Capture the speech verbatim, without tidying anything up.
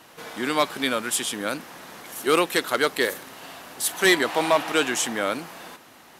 유리막 클리너를 쓰시면 이렇게 가볍게 스프레이 몇 번만 뿌려주시면